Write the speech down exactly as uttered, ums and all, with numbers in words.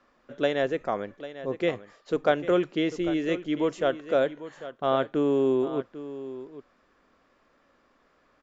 line as a comment. Okay, so control K C is a keyboard shortcut uh, to